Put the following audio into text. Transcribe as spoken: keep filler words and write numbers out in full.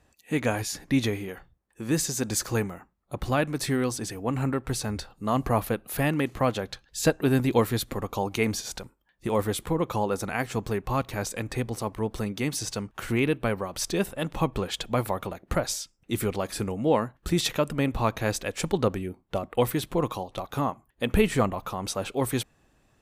Hey guys, D J here. This is a disclaimer. Applied Materials is a one hundred percent non-profit, fan-made project set within the Orpheus Protocol game system. The Orpheus Protocol is an actual play podcast and tabletop role-playing game system created by Rob Stith and published by Varkalek Press. If you would like to know more, please check out the main podcast at w w w dot orpheus protocol dot com and patreon dot com slash orpheus.